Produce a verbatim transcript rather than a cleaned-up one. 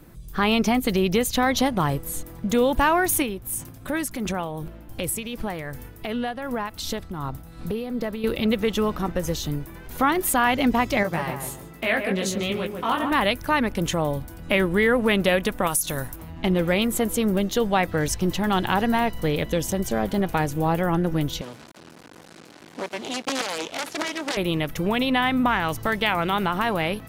high-intensity discharge headlights, dual power seats, cruise control, a C D player, a leather-wrapped shift knob, B M W individual composition, front side impact airbags, air conditioning with automatic climate control, a rear window defroster, and the rain-sensing windshield wipers can turn on automatically if their sensor identifies water on the windshield. With an E P A estimated rating of twenty-nine miles per gallon on the highway,